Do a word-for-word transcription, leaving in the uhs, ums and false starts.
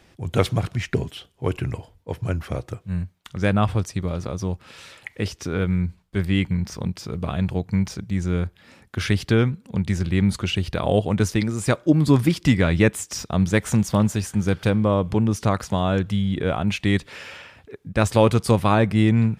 Und das macht mich stolz, heute noch, auf meinen Vater. Sehr nachvollziehbar, ist also echt ähm, bewegend und beeindruckend, diese Geschichte und diese Lebensgeschichte auch. Und deswegen ist es ja umso wichtiger, jetzt am sechsundzwanzigsten September Bundestagswahl, die äh, ansteht, dass Leute zur Wahl gehen,